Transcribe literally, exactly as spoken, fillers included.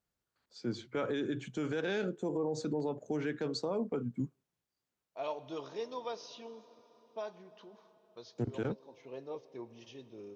C'est super. Et, et tu te verrais te relancer dans un projet comme ça ou pas du tout? Alors de rénovation, pas du tout, parce que Ok. en fait quand tu rénoves, tu es obligé de